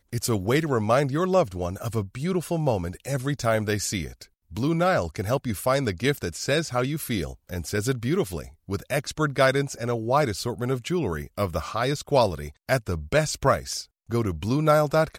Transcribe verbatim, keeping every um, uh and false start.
It's a way to remind your loved one of a beautiful moment every time they see it. Blue Nile can help you find the gift that says how you feel and says it beautifully, with expert guidance and a wide assortment of jewelry of the highest quality at the best price. Go to Blue Nile dot